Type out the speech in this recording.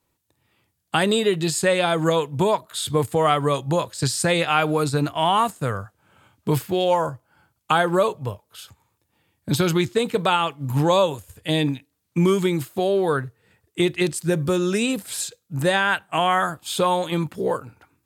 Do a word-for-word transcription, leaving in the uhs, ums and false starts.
I needed to say I wrote books before I wrote books, to say I was an author before I wrote books. And so as we think about growth and moving forward, it, it's the beliefs that are so important.